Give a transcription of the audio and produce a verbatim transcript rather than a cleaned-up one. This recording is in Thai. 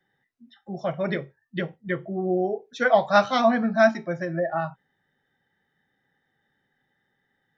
กูขอโทษเดี๋ยวเดี๋ยวเดี๋ยวกูช่วยออกค่าข้าวให้มึงห้าสิบเปอร์เซ็นต์เลยอ่ะ